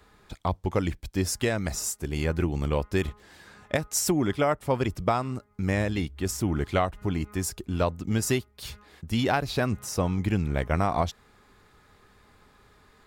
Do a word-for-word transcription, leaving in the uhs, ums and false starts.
apokalyptiske, mesterlige dronelåter. Et soleklart favorittband med like soleklart politisk ladd musikk. De er kjent som grunnleggerne av